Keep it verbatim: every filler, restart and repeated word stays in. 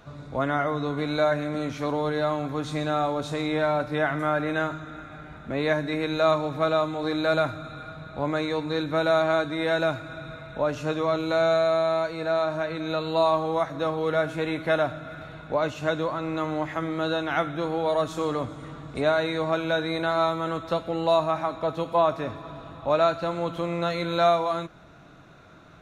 ونعوذ بالله من شرور أنفسنا وسيئات أعمالنا، من يهده الله فلا مضل له ومن يضلل فلا هادي له، وأشهد أن لا إله إلا الله وحده لا شريك له، وأشهد أن محمدًا عبده ورسوله. يا أيها الذين آمنوا اتقوا الله حق تقاته ولا تموتن إلا وأنتم